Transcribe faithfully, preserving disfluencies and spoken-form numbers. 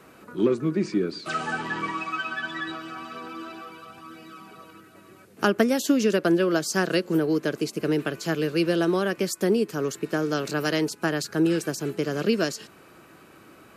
Les notícies. El pallasso Josep Andreu Lasarre, conegut artísticament per Charlie Rivel, ha mort aquesta nit a l'Hospital dels Reverends Pares Camils de Sant Pere de Ribes.